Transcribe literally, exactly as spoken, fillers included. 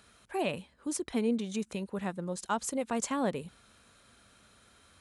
Pray, whose opinion did you think would have the most obstinate vitality?